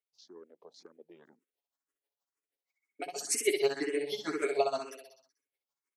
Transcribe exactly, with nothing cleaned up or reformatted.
possiamo dire. Ma si è per la